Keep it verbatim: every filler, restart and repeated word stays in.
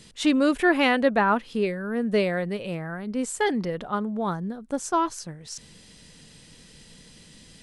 She moved her hand about here and there in the air and descended on one of the saucers.